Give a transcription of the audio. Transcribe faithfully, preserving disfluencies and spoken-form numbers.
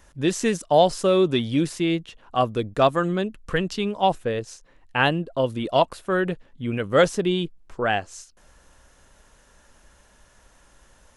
This is also the usage of the Government Printing Office and of the Oxford University Press.